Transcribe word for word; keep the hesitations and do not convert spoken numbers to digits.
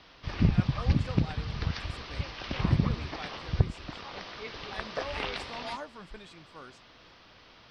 I've always delighted to participate in the five K races. And though I was far from finishing first,